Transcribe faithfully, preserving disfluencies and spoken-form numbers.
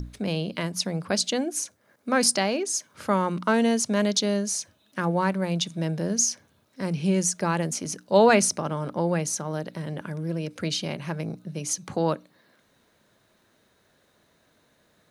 me answering questions most days from owners, managers, our wide range of members, and his guidance is always spot on, always solid, and I really appreciate having the support